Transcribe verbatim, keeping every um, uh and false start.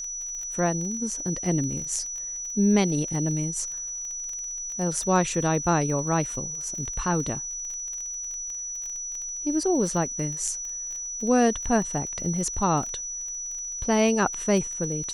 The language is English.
Friends and enemies, many enemies. Else why should I buy your rifles and powder? He was always like this, word perfect in his part, playing up faithfully to